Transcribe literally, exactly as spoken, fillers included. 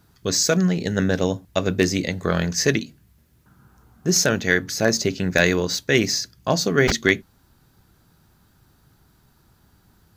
was suddenly in the middle of a busy and growing city. This cemetery, besides taking valuable space, also raised great